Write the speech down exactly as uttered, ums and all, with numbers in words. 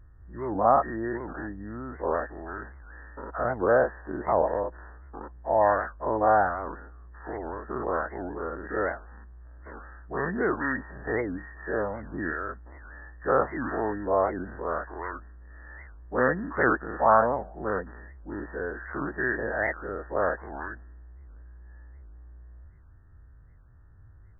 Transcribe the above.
You're lying to use language unless the adults are allowed for the language address. Whenever you say sound here, just your lying language. When you click the file link with a trigger to access language,